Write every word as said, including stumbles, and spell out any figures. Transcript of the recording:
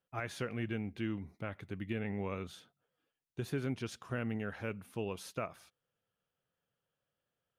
I certainly didn't do back at the beginning was, this isn't just cramming your head full of stuff.